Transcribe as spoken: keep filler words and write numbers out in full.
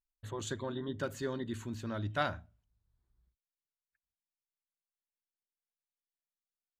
forse con limitazioni di funzionalità.